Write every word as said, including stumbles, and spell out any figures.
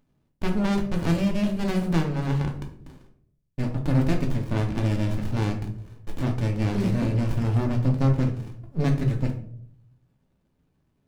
Tehát majd az elérésben ez benne lehet. Akkor a Petiket talán elérések már stratégiát egyáltalán hallgatottak, hogy meg tudjuk, hogy